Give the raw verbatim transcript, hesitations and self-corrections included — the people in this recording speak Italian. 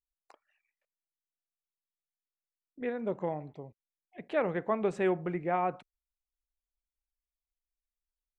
Mi rendo conto. È chiaro che quando sei obbligato